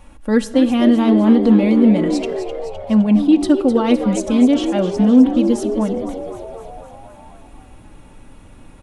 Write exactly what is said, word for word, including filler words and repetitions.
First they handed I wanted to marry the minister, and when he took a wife in Standish, I was known to be disappointed.